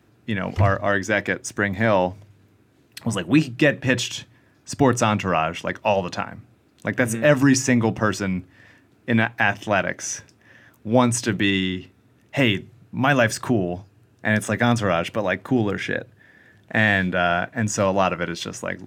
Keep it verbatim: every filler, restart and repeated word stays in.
you know, our, our exec at Spring Hill was like, we get pitched sports entourage like all the time. Like that's mm-hmm. every single person in athletics wants to be, hey, my life's cool. And it's like entourage, but like cooler shit. And uh, and so a lot of it is just like